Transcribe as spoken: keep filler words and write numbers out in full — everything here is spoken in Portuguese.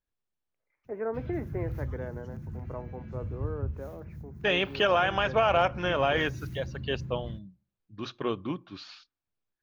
É, geralmente eles têm essa grana, né? Pra comprar um computador, até eu acho que... Tem, porque lá é mais barato, né? Lá essa, essa questão dos produtos